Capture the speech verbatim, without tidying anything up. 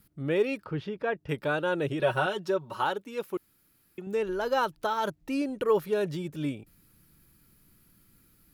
मेरी खुशी का ठिकाना नहीं रहा जब भारतीय फ़ुटबॉल टीम ने लगातार तीन ट्राफ़ियाँ जीत लीं।